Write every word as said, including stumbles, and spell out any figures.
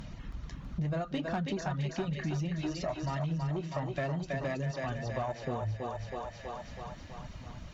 Developing countries are making increasing use of money moved from balance to balance on mobile phone.